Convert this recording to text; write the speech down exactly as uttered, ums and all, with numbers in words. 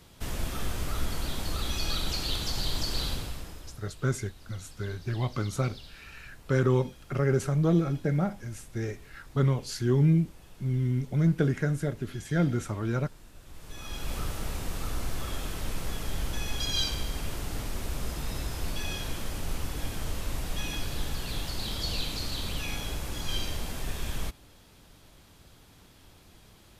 Nuestra especie, este, llego a pensar. Pero regresando al, al tema, este, bueno, si un, mm, una inteligencia artificial desarrollara